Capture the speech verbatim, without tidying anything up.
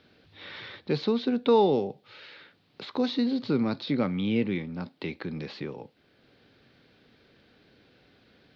でそうすると少しずつ街が見えるようになっていくんですよ。